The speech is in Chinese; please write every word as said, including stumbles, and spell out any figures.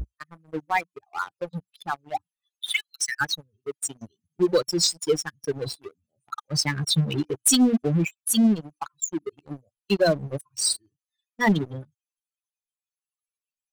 他们的外表啊都很漂亮，所以我想要成为一个精灵。如果这世界上真的是有魔法，我想要成为一个精灵，我会去精灵法术的一个魔一个魔法师。那你呢？